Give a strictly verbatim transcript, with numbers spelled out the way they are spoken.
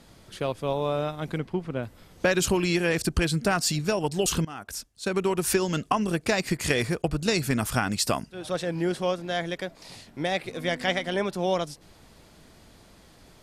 zelf wel uh, aan kunnen proeven. Bij de scholieren heeft de presentatie wel wat losgemaakt. Ze hebben door de film een andere kijk gekregen op het leven in Afghanistan. Zoals je in het nieuws hoort en dergelijke, merk, ja, krijg ik alleen maar te horen dat het